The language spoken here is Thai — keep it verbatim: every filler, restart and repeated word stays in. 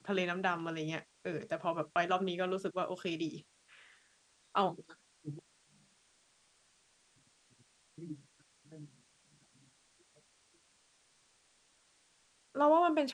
ทะเลน้ำดำ อะไรเงี้ย เออ แต่พอแบบไปรอบนี้ก็รู้สึกว่า โอเคดี อ้าว เราว่ามันเป็น